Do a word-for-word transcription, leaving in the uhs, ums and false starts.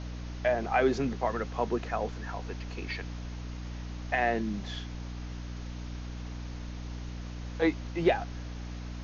and I was in the Department of Public Health and Health Education. And I, yeah,